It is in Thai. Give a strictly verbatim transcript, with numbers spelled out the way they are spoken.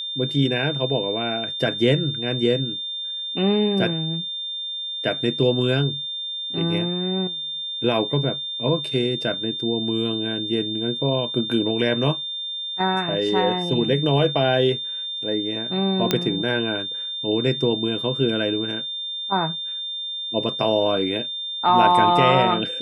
บางทีนะเขาบอกว่าจัดเย็นงานเย็นอืจัดมจัดในตัวเมืองออืย่างเงี้ยมเราก็แบบโอเคจัดในตัวเมืองงานเย็นงั้นก็กึ่งกึ่งโรงแรมเนาะอ่าใส่ใช่สูทเล็กน้อยไปอะไรอย่างเงี้ยอืพอไปถึงหน้ามงานโอ้ในตัวเมืองเขาคืออะไรรู้ไหมฮะค่ะอบตอย่างเงี้ยอ๋อลานกลางแจ้ง